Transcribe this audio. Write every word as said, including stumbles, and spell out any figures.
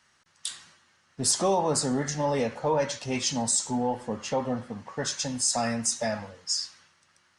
The school was originally a co-educational school for children from Christian Science families.